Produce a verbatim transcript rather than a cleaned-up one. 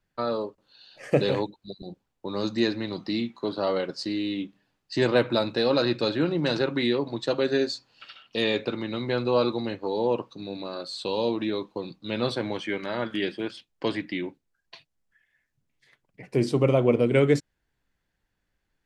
dejo como unos diez minuticos a ver si, si replanteo la situación y me ha servido. Muchas veces eh, termino enviando algo mejor, como más sobrio, con menos emocional y eso es positivo. Estoy súper de acuerdo. Creo que